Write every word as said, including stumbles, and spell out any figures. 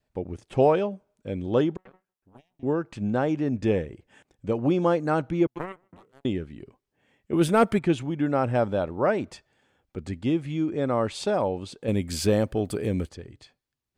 But with toil and labor, we worked night and day, that we might not be a burden to any of you. It was not because we do not have that right, but to give you in ourselves an example to imitate.